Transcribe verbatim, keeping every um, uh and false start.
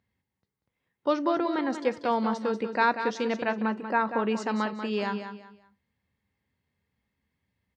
Πώς μπορούμε να σκεφτόμαστε ότι κάποιος είναι πραγματικά χωρίς αμαρτία?